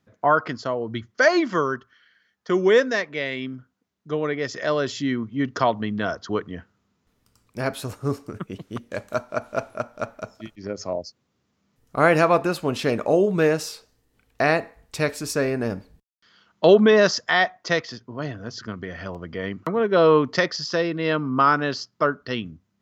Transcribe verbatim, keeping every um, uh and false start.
Arkansas would be favored to win that game going against L S U, you'd call me nuts, wouldn't you? Absolutely. Yeah. Jeez, that's awesome. All right, how about this one, Shane? Ole Miss at Texas A and M. Ole Miss at Texas. Man, that's going to be a hell of a game. I'm going to go Texas A and M minus thirteen.